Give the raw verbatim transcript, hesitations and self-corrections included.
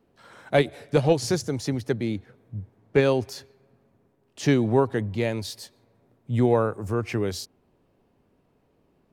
I, the whole system seems to be built to work against your virtuous